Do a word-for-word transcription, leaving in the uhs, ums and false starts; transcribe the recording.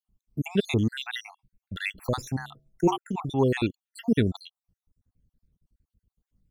നിങ്ങൾ എല്ലാവരും ബ്രേക്ക്ഫാസ്റ്റിന് പുറത്തു കൊണ്ടുപോയാൽ എങ്ങനെയുണ്ടാകും?